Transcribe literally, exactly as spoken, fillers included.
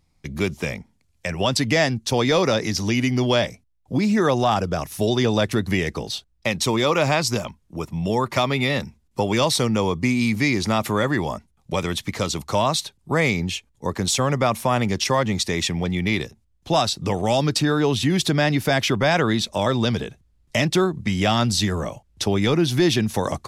A good thing. And once again, Toyota is leading the way. We hear a lot about fully electric vehicles, and Toyota has them, with more coming in. But we also know a B E V is not for everyone, whether it's because of cost, range, or concern about finding a charging station when you need it. Plus, the raw materials used to manufacture batteries are limited. Enter Beyond Zero, Toyota's vision for a